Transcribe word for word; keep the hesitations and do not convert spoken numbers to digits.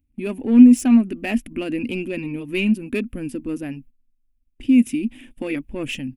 You have only some of the best blood in England in your veins and good principles and piety for your portion.